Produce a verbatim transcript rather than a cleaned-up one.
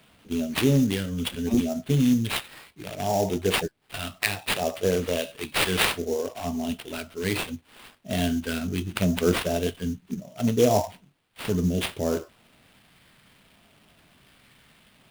be on Zoom, you're going to be on Teams, you know, all the different uh, apps out there that exist for online collaboration. And uh, we become versed at it. And, you know, I mean, they all, for the most part,